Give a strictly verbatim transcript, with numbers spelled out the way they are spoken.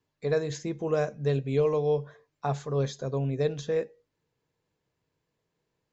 Era discípula del biólogo afroestadounidense